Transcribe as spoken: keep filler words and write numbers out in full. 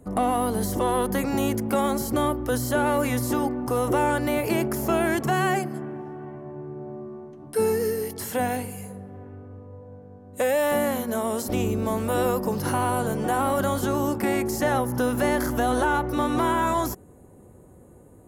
Alles wat ik niet kan snappen, zou je zoeken wanneer ik verdwijn. Buurtvrij. En als niemand me komt halen, nou dan zoek ik zelf de weg wel, laat me maar ons